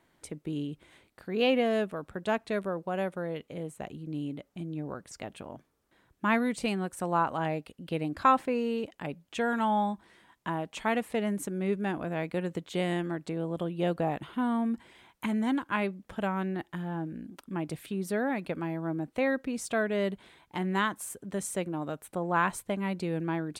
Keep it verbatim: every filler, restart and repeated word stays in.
to be creative or productive or whatever it is that you need in your work schedule. My routine looks a lot like getting coffee, I journal, uh, try to fit in some movement, whether I go to the gym or do a little yoga at home. And then I put on um, my diffuser, I get my aromatherapy started, and that's the signal. That's the last thing I do in my routine.